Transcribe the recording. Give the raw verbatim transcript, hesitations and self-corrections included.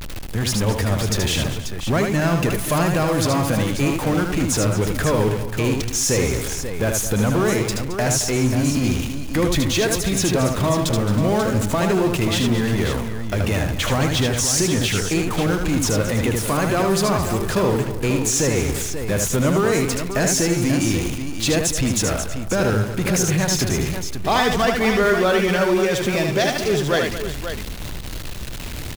There's no competition. Right now, get five dollars off any eight-corner pizza with code eight save. That's the number eight, S A V E. Go to jets pizza dot com to learn more and find a location near you. Again, try Jet's signature eight-corner pizza and get five dollars off with code eight save. That's the number eight, S A V E. Jet's Pizza. Better because it has to be. Hi, it's Mike Greenberg letting you know E S P N Bet is ready.